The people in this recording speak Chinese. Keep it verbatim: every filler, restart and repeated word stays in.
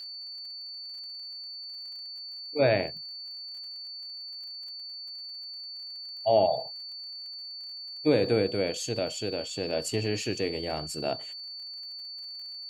对，哦。对对对，是的，是的，是的，其实是这个样子的。